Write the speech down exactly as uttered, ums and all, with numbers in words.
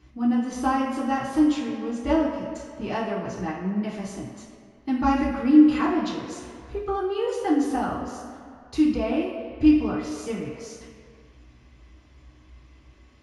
One of the sides of that century was delicate, the other was magnificent. And by the green cabbages, people amused themselves. Today, people are serious.